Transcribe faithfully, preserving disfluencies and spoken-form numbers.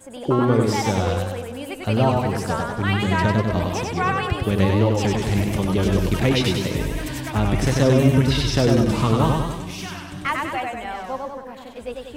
Almost uh, alarming stuff when you turn up parties where they're not so dependent on the own occupation, uh, because they're so British, so hung up.